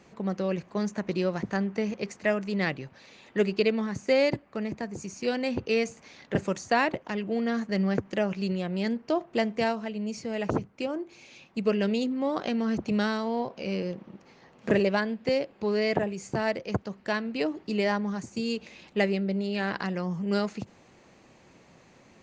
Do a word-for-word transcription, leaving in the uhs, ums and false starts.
como a todos les consta, periodos bastante extraordinarios. Lo que queremos hacer con estas decisiones es reforzar algunos de nuestros lineamientos planteados al inicio de la gestión y por lo mismo hemos estimado eh, relevante poder realizar estos cambios y le damos así la bienvenida a los nuevos fiscales